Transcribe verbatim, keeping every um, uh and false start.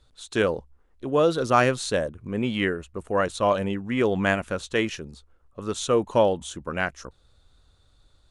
Still, it was, as I have said, many years before I saw any real manifestations of the so-called supernatural.